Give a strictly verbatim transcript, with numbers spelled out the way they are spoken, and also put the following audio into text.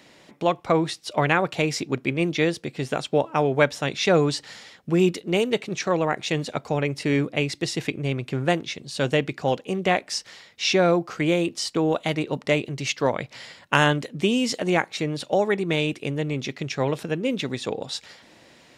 blog posts, or in our case it would be ninjas because that's what our website shows, we'd name the controller actions according to a specific naming convention. So they'd be called index, show, create, store, edit, update, and destroy. And these are the actions already made in the Ninja controller for the Ninja resource.